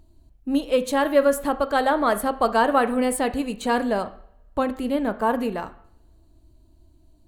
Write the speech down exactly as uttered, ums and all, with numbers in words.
मी H R व्यवस्थापकाला माझा पगार वाढवण्यासाठी विचारलं, पण तिने नकार दिला.